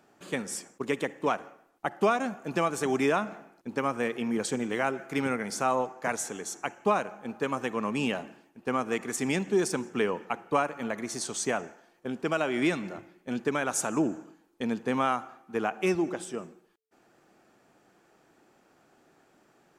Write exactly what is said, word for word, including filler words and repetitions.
Urgencia, porque hay que actuar. Actuar en temas de seguridad, en temas de inmigración ilegal, crimen organizado, cárceles. Actuar en temas de economía, en temas de crecimiento y desempleo. Actuar en la crisis social, en el tema de la vivienda, en el tema de la salud, en el tema de la educación.